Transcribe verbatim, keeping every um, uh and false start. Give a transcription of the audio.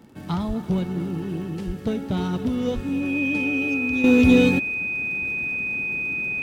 Áo quần tôi tà bước như những